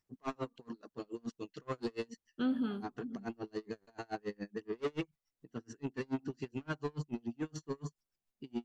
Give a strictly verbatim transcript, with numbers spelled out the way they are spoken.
preocupado por, por algunos controles, uh-huh. uh, preparando la llegada del de bebé. Entonces, entre entusiasmados, nerviosos y